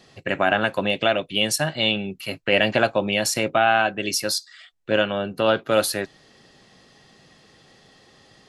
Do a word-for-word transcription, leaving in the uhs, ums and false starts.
preparan la comida, claro, piensa en que esperan que la comida sepa deliciosa, pero no en todo el proceso